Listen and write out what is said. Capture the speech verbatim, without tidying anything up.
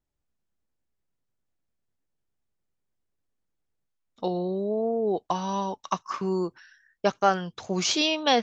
오, 아, 아, 그, 약간 도심에